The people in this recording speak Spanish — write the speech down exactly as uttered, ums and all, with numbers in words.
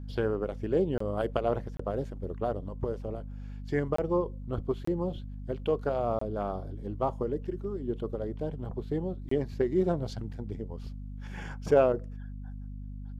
sé brasileño, hay palabras que se parecen, pero claro, no puedes hablar. Sin embargo, nos pusimos, él toca la- el bajo eléctrico y yo toco la guitarra, nos pusimos y enseguida nos entendimos. O sea,